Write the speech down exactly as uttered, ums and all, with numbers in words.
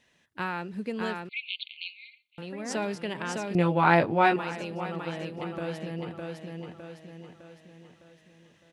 um, who can live um, anywhere. So I was going to ask, so, you know, why why might they want to live in Bozeman and Bozeman and Bozeman and Bozeman and Bozeman.